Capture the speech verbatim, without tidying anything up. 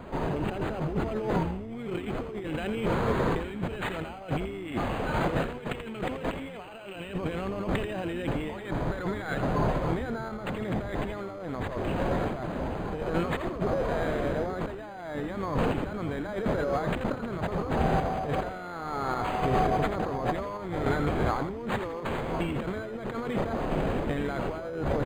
con salsa búfalo, muy rico, y el Dani quedó impresionado aquí. Me tuve que, me tuve que llevar a Daniel porque no, no, no quería salir de aquí. Oye, pero mira, mira nada más quién está aquí a un lado de nosotros. O sea, nosotros, eh, ahorita ya, ya nos quitaron del aire, pero aquí atrás de nosotros está eh, una promoción, anuncios, y también hay una camarita en la cual pues